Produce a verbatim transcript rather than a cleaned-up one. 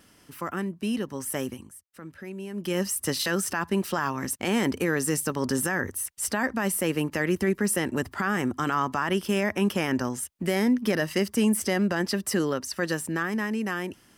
For unbeatable savings, from premium gifts to show-stopping flowers and irresistible desserts, start by saving thirty-three percent with Prime on all body care and candles. Then get a fifteen-stem bunch of tulips for just nine ninety-nine.